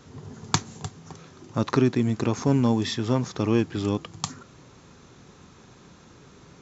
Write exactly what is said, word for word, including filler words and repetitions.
открытый микрофон новый сезон второй эпизод